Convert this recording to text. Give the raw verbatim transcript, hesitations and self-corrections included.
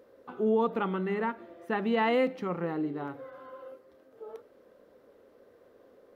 u otra manera se había hecho realidad.